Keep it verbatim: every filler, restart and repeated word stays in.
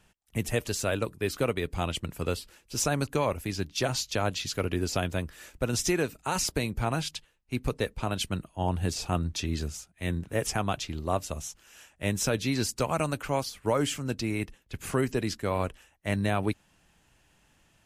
he'd have to say, look, there's got to be a punishment for this. It's the same with God. If he's a just judge, he's got to do the same thing. But instead of us being punished, he put that punishment on his son, Jesus. And that's how much he loves us. And so Jesus died on the cross, rose from the dead to prove that he's God. And now we